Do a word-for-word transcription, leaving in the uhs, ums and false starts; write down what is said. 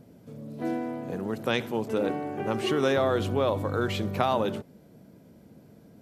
And we're thankful that, and I'm sure they are as well, for Urshan College.